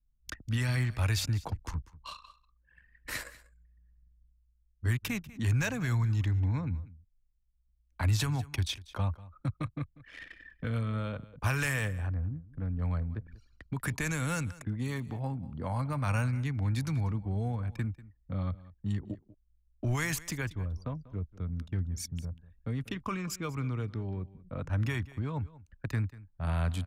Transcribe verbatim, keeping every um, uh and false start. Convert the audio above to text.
미하일 바르시니코프. 왜 이렇게 옛날에 외운 이름은 안 잊어먹혀질까? 어, 발레하는 그런 영화인데, 뭐 그때는 그게 뭐 영화가 말하는 게 뭔지도 모르고 하여튼 어, 이 오, 오에스티가 좋아서 들었던 기억이 있습니다. 여기 필 콜린스가 부른 노래도 어, 담겨 있고요. 하여튼 아주